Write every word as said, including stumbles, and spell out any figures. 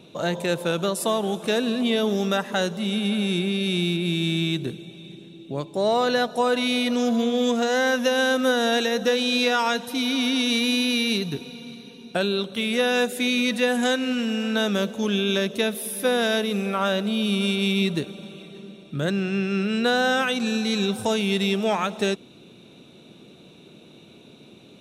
فبصرك اليوم حديد وقال قرينه هذا ما لدي عتيد ألقيا في جهنم كل كفار عنيد مناع للخير معتد